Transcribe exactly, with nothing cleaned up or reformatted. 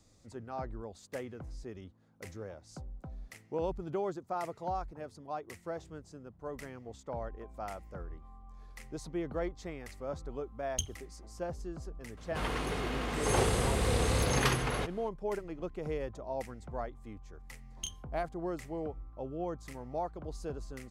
its inaugural State of the City address. We'll open the doors at five o'clock and have some light refreshments, and the program will start at five thirty. This will be a great chance for us to look back at the successes and the challenges, and more importantly, look ahead to Auburn's bright future. Afterwards, we'll award some remarkable citizens